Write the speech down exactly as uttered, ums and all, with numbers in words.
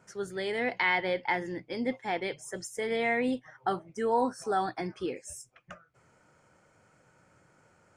was later added as an independent subsidiary of Duell, Sloan and Pearce.